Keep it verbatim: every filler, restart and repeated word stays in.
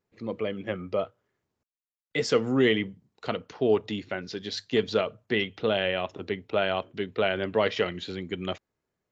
I'm not blaming him, but it's a really kind of poor defense that just gives up big play after big play after big play, and then Bryce Young just isn't good enough.